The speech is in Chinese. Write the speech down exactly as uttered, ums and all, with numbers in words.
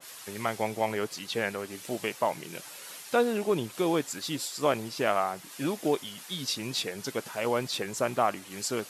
已经卖光光了，有几千人都已经付费报名了。但是如果你各位仔细算一下啦，如果以疫情前这个台湾前三大旅行社